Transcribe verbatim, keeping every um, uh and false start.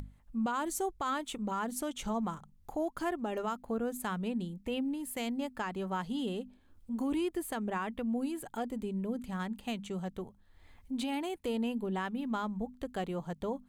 બારસો પાંચ બારસો છમાં ખોખર બળવાખોરો સામેની તેમની સૈન્ય કાર્યવાહીએ ઘુરિદ સમ્રાટ મુઇઝ અદ દીનનું ધ્યાન ખેંચ્યું હતું, જેણે તેને ગુલામીમાં મુક્ત કર્યો હતો